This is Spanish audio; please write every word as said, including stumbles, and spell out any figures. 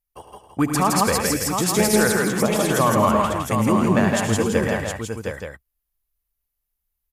With Talkspace, just answer a few questions online, and you'll be matched with a therapist.